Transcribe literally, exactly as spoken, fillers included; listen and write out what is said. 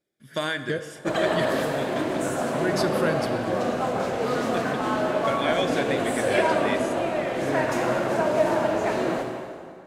Find us. Make some friends with you. But I also think we can add to this.